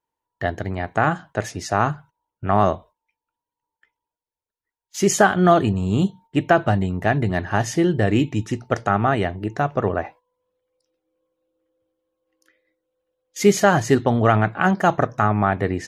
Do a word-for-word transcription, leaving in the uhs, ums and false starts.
Dan ternyata tersisa nol. Sisa nol ini kita bandingkan dengan hasil dari digit pertama yang kita peroleh. Sisa hasil pengurangan angka pertama dari